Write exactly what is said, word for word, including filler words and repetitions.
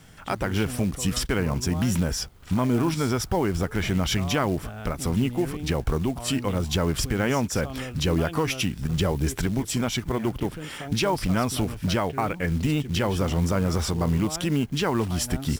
a także funkcji wspierającej biznes. Mamy różne zespoły w zakresie naszych działów, pracowników, dział produkcji oraz działy wspierające, dział jakości, dział dystrybucji naszych produktów, dział finansów, dział R and D, dział zarządzania zasobami ludzkimi, dział logistyki.